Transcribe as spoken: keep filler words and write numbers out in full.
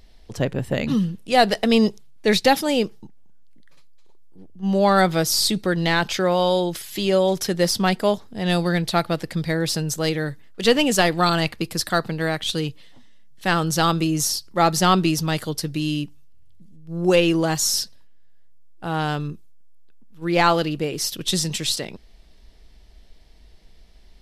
type of thing. Yeah, I mean, there's definitely more of a supernatural feel to this Michael. I know we're going to talk about the comparisons later, which I think is ironic because Carpenter actually found Zombies, Rob Zombie's Michael to be way less um, reality based, which is interesting.